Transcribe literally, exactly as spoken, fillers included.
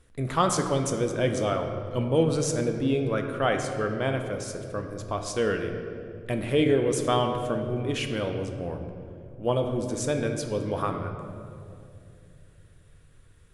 In consequence of his exile, a Moses and a being like Christ were manifested from his posterity, and Hagar was found from whom Ishmael was born, one of whose descendants was Muhammad.